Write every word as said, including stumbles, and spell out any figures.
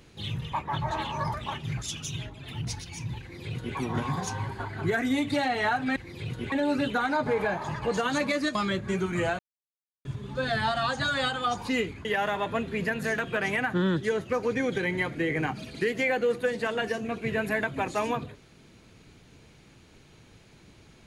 यार ये क्या है यार, मैंने उसे दाना फेंका है, वो दाना कैसे हमें इतनी दूर यार। तो यार आ जाओ यार वापसी। यार अब अपन पिजन सेटअप करेंगे ना, ये उस पर खुद ही उतरेंगे। अब देखना, देखिएगा दोस्तों, इंशाल्लाह जल्द मैं पिजन सेटअप करता हूँ।